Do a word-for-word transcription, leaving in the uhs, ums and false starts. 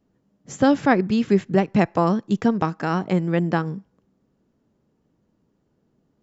Stir Fried Beef with Black Pepper Ikan Bakar and Rendang